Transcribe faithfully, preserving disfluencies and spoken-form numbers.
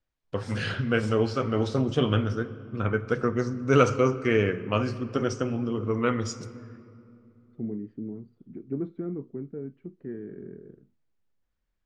Pues, Me, me gusta, me gustan mucho los memes, ¿eh? La neta, creo que es de las cosas que más disfruto en este mundo, los memes. Son buenísimos. Yo, yo me estoy dando cuenta, de hecho, que